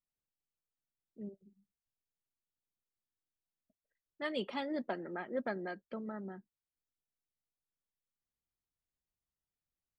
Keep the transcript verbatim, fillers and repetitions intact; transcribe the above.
嗯，那你看日本的吗？日本的动漫吗？